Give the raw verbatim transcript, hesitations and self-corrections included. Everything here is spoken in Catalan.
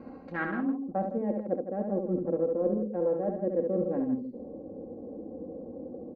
Hammond va ser acceptat al conservatori a l'edat de catorze anys.